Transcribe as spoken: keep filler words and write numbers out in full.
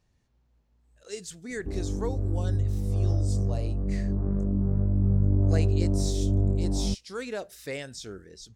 it's weird because Rogue One feels like like it's it's straight up fan service,